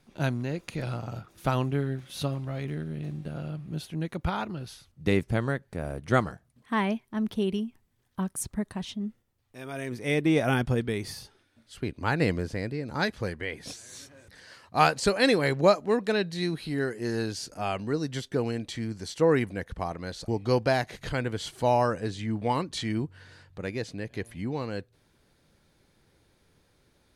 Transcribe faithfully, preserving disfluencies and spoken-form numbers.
I'm Nick, uh, founder, songwriter, and uh, Mister Nickopotamus. Dave Pemrick, uh, drummer. Hi, I'm Katie, aux percussion. And my name is Andy, and I play bass. Sweet. My name is Andy, and I play bass. Uh, so anyway, what we're going to do here is um, really just go into the story of Nickopotamus. We'll go back kind of as far as you want to, but I guess, Nick, if you want to...